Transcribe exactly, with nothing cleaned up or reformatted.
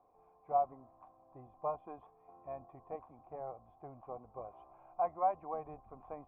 driving these buses and to taking care of the students on the bus. I graduated from Saint